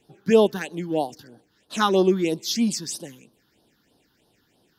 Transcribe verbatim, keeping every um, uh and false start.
build that new altar. Hallelujah, in Jesus' name.